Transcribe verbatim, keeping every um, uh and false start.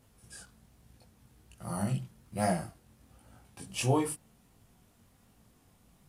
All right. Now, the joyful